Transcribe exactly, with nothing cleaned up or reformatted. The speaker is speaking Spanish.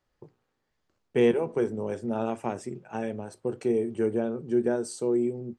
pero pues no es nada fácil, además porque yo ya, yo ya soy un